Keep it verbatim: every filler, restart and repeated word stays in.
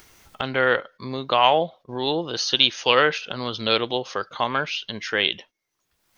Under Mughal rule the city flourished and was notable for commerce and trade.